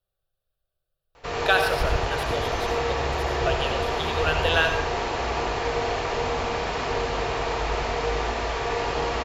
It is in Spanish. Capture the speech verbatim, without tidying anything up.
casas algunas cosas con tus compañeros y durante la